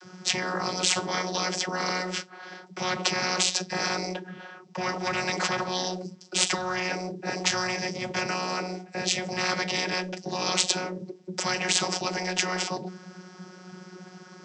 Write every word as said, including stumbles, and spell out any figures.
here on the Survival Live Thrive podcast. And boy, what an incredible story and, and journey that you've been on as you've navigated loss to find yourself living a joyful